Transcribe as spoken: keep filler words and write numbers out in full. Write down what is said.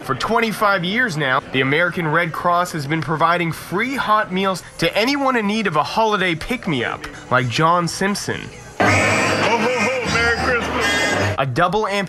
For twenty-five years now, the American Red Cross has been providing free hot meals to anyone in need of a holiday pick-me-up, like John Simpson. Ho, ho, ho, Merry Christmas! A double amputee